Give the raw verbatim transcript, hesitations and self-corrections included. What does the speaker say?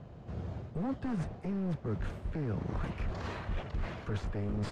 What does Innsbruck feel like? First things